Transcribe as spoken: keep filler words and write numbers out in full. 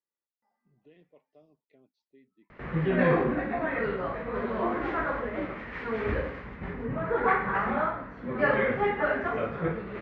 D'importantes quantités d'équipements.